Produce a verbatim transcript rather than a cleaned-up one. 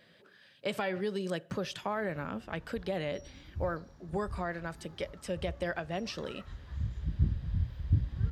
If I really like pushed hard enough, I could get it, or work hard enough to get to get there eventually.